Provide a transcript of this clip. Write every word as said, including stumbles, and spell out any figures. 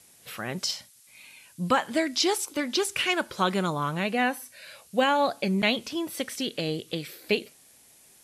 different, but they're just, they're just kind of plugging along, I guess. Well, in nineteen sixty-eight, a fateful